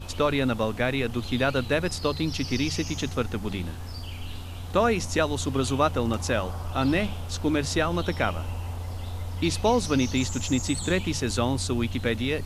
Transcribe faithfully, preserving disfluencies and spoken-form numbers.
История на България до хиляда деветстотин четиридесет и четвърта година. То е изцяло с образователна цел, а не с комерциална такава. Използваните източници в трети сезон са Уикипедия